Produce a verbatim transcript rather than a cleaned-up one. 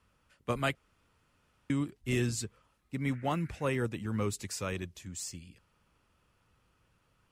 But my question is, give me one player that you're most excited to see.